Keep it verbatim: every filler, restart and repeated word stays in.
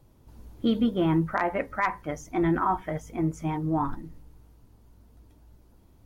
He began private practice in an office in San Juan.